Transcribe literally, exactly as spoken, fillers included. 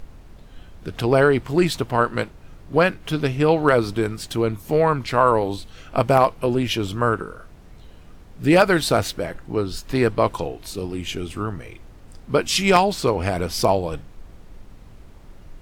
The Tulare Police Department went to the Hill residence to inform Charles about Alicia's murder. The other suspect was Thea Buchholz, Alicia's roommate, but she also had a solid